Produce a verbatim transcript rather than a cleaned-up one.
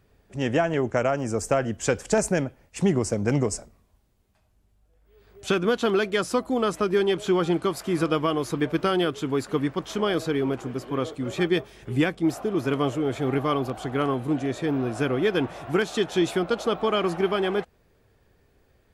Gniewianie ukarani zostali przedwczesnym śmigusem dyngusem. Przed meczem Legia Sokół na stadionie przy Łazienkowskiej zadawano sobie pytania, czy wojskowi podtrzymają serię meczu bez porażki u siebie, w jakim stylu zrewanżują się rywalom za przegraną w rundzie jesiennej zero jeden, wreszcie czy świąteczna pora rozgrywania meczu